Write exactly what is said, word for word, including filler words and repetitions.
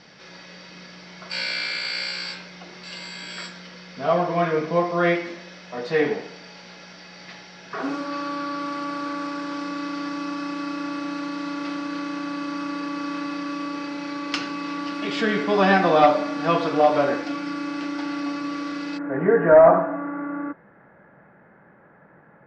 Now we're going to incorporate our table. Make sure you pull the handle out. It helps it a lot better. And your job